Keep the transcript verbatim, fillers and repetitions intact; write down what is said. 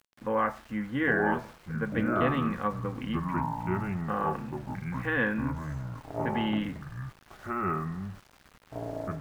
the last few years, the beginning of the week um, tends to be